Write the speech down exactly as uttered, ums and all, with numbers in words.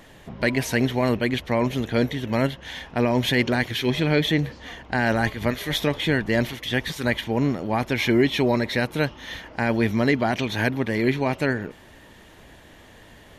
Biggest things, one of the biggest problems in the county at the minute, alongside lack of social housing, uh, lack of infrastructure. The N fifty-six is the next one, water, sewerage, so on, et cetera. Uh, we have many battles ahead with Irish Water.